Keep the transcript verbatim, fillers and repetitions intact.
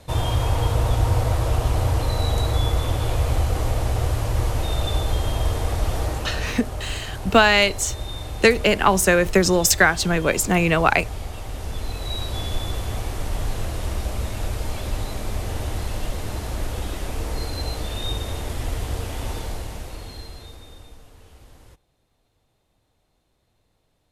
But there, and also if there's a little scratch in my voice, now you know why.